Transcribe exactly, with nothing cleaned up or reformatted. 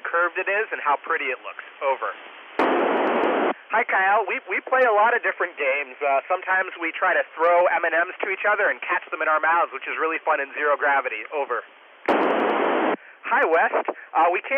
curved it is and how pretty it looks. Over. Hi, Kyle. We we play a lot of different games. Uh, sometimes we try to throw M and M's to each other and catch them in our mouths, which is really fun in zero gravity. Over. Hi, West. Uh, we can't